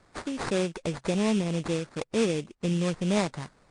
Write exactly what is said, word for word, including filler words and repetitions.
He served as general manager for I R I D in North America.